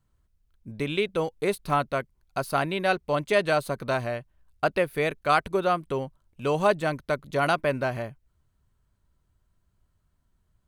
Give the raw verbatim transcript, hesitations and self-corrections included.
ਦਿੱਲੀ ਤੋਂ ਇਸ ਥਾਂ ਤੱਕ ਆਸਾਨੀ ਨਾਲ ਪਹੁੰਚਿਆ ਜਾ ਸਕਦਾ ਹੈ ਅਤੇ ਫਿਰ ਕਾਠਗੋਦਾਮ ਤੋਂ ਲੋਹਾਜੰਗ ਤੱਕ ਜਾਣਾ ਪੈਂਦਾ ਹੈ।